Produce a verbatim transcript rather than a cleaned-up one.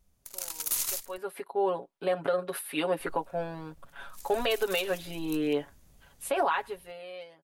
Depois eu fico lembrando do filme, fico com, com medo mesmo de, sei lá, de ver